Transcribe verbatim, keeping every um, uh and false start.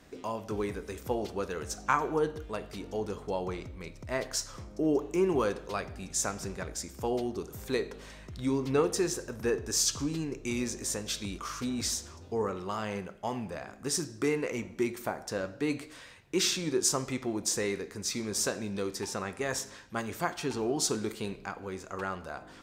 of the way that they fold, whether it's outward like the older Huawei Mate X or inward like the Samsung Galaxy Fold or the Flip, you'll notice that the screen is essentially a crease or a line on there. This has been a big factor, a big issue that some people would say that consumers certainly notice, and I guess manufacturers are also looking at ways around that.